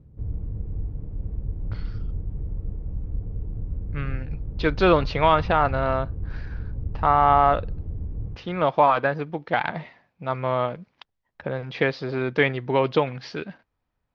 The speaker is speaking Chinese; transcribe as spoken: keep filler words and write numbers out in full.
嗯，就这种情况下呢，他听了话，但是不改，那么可能确实是对你不够重视。